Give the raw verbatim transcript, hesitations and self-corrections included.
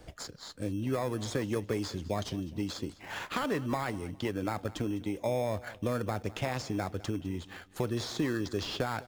Texas, and you already said your base is Washington, D C How did Maya get an opportunity or learn about the casting opportunities for this series that shot